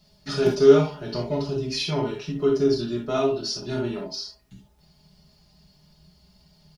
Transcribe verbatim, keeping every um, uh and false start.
Le Créateur est en contradiction avec l'hypothèse de départ de sa bienveillance.